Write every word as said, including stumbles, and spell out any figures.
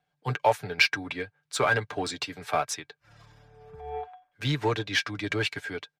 und offenen Studie zu einem positiven Fazit. Wie wurde die Studie durchgeführt?